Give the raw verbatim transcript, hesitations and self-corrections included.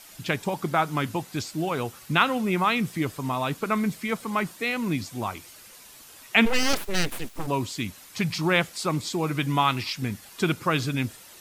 which I talk about in my book, Disloyal, not only am I in fear for my life, but I'm in fear for my family's life. And we asked Nancy Pelosi to draft some sort of admonishment to the president